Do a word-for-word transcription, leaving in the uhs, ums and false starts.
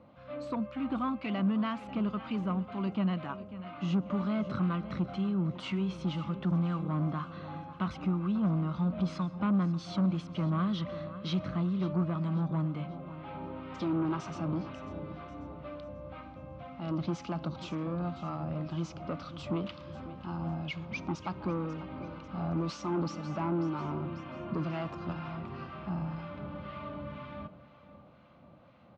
sont plus grands que la menace qu'elles représentent pour le Canada. Je pourrais être maltraitée ou tuée si je retournais au Rwanda. Parce que oui, en ne remplissant pas ma mission d'espionnage, j'ai trahi le gouvernement rwandais. Il y a une menace à sa vie. Elle risque la torture, elle risque d'être tuée. Euh, je ne pense pas que euh, le sang de cette dame euh, devrait être... Euh,